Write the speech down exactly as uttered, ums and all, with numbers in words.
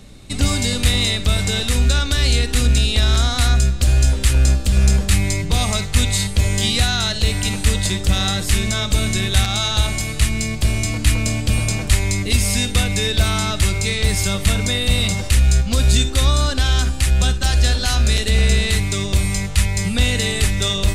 धुन में बदलूंगा मैं ये दुनिया, बहुत कुछ किया लेकिन कुछ खास ना बदला, इस बदलाव के सफर में मुझको